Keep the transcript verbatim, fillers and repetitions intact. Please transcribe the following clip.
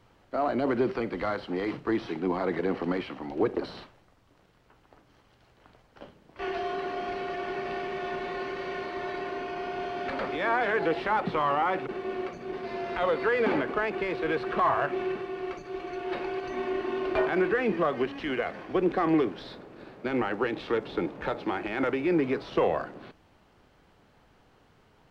Well, I never did think the guys from the eighth Precinct knew how to get information from a witness. Yeah, I heard the shots all right. I was draining the crankcase of this car, and the drain plug was chewed up. Wouldn't come loose. Then my wrench slips and cuts my hand. I begin to get sore.